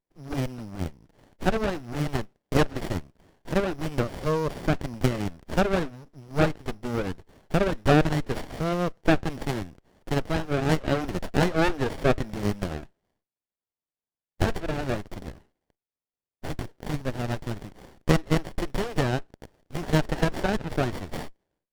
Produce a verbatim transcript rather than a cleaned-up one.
win-win. How do I win at everything? How do I win the whole fucking game? How do I wipe the board? How do I dominate the whole fucking thing to the point where I own it? I own this fucking game now. That's what I like to do. I just think that I like to do. And, and to do that, you have to have sacrifices.